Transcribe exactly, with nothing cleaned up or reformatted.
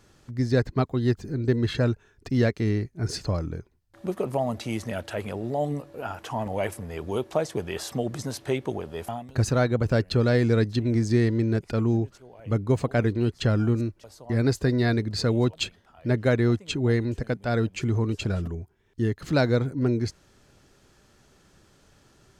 ጊዜያት ማቆየት እንደሚሻል ጥያቄ አንስተዋል። We've got volunteers now taking a long uh, time away from their workplace, whether they're small business people, whether they're farmers. ከስራ ገበታቸው ላይ ለረጅም ጊዜ የሚነጠሉ በጎ ፈቃደኞች አሉን። የአነስተኛ ንግድ ሰዎች፣ ነጋዴዎች ወይም ተቀጣሪዎች ሊሆኑ ይችላሉ። የክፍለ ሀገር መንግስት